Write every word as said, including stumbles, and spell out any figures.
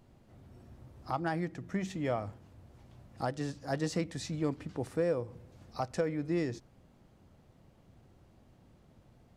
I'm not here to preach to y'all. I just, I just hate to see young people fail. I'll tell you this.